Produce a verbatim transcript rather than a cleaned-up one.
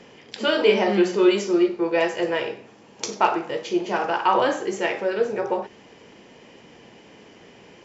so they have to slowly slowly progress and like keep up with the change ah but ours is like for example Singapore